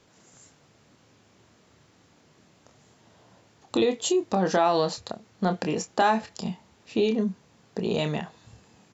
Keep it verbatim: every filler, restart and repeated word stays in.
включи пожалуйста на приставке фильм время